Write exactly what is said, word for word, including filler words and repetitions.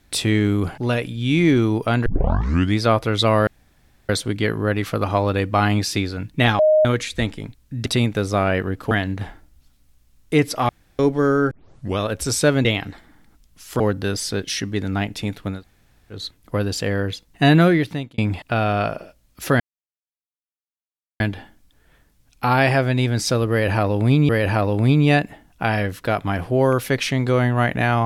to let you understand who these authors are as we get ready for the holiday buying season. Now, I know what you're thinking. fifteenth as I record. It's October. Well, it's the seventh. Dan. For this, it should be the nineteenth when it is, where this airs. And I know you're thinking, uh, friend, I haven't even celebrated Halloween, Halloween yet. I've got my horror fiction going right now.